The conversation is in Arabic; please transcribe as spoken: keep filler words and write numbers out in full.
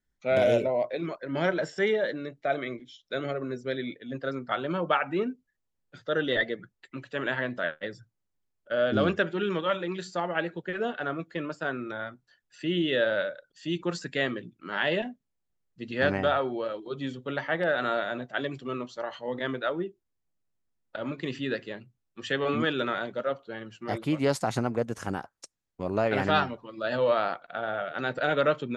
ده ايه؟ فلو الم- المهاره الاساسيه ان انت تتعلم انجلش، ده المهاره بالنسبه لي اللي انت لازم تتعلمها، وبعدين اختار اللي يعجبك، ممكن تعمل اي حاجه انت عايزها. آه، لو امم. انت بتقول الموضوع الانجليش صعب عليك وكده، انا ممكن مثلا آه، في آه، في كورس كامل معايا، فيديوهات تمام. بقى و- واوديوز وكل حاجه، انا انا اتعلمت منه بصراحه، هو جامد قوي. آه، ممكن يفيدك يعني، مش هيبقى م- ممل، انا أنا جربته يعني مش ممل اكيد يا خالص. اسطى، عشان انا بجد اتخنقت والله انا يعني. فاهمك والله، هو آه، انا انا جربته